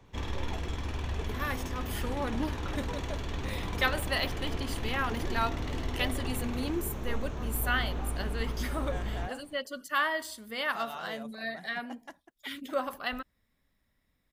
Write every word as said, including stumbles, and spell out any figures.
Ja, ich glaube schon. Ich glaube, es wäre echt richtig schwer und ich glaube, kennst du diese Memes? There would be signs. Also ich glaube, es Aha. ist ja total schwer auf Parade auf einmal, einmal. ähm, wenn du auf einmal